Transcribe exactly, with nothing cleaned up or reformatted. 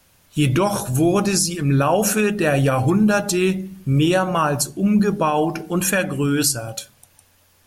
Jedoch wurde sie im Laufe der Jahrhunderte mehrmals umgebaut und vergrößert.